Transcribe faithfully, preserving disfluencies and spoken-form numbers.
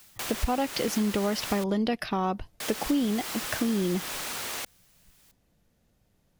The product is endorsed by Linda Cobb, the Queen of Clean.